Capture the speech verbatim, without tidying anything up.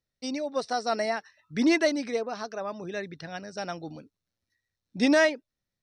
बेनि अबस्था जानाया बिनि दायनिगिरियाबो हाग्रामा महिलारि बिथाङानो जानांगौमोन। दिनै